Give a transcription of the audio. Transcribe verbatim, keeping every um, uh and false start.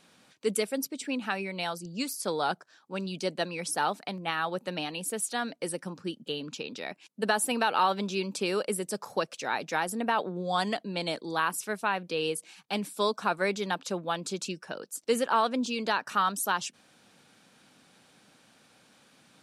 The difference between how your nails used to look when you did them yourself and now with the Mani system is a complete game changer. The best thing about Olive and June too is it's a quick dry. Dries in about one minute, lasts for five days, and full coverage in up to one to two coats. Visit olive and june dot com slash